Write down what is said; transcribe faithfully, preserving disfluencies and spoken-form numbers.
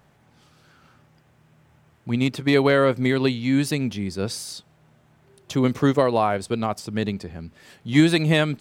We need to be aware of merely using Jesus to improve our lives, but not submitting to him. Using him